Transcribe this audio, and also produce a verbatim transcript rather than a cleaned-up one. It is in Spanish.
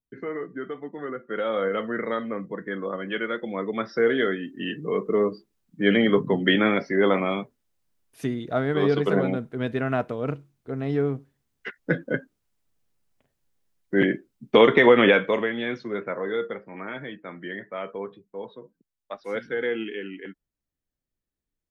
Eso no- yo tampoco me lo esperaba, era muy random porque los Avengers era como algo más serio y, y los otros vienen y los combinan así de la nada, Sí, a mí me todo dio risa cuando súper. empe- metieron a Thor con ellos. Sí. Thor, que bueno, ya Thor venía en su desarrollo de personaje y también estaba todo chistoso. Pasó de Sí. ser el, el, el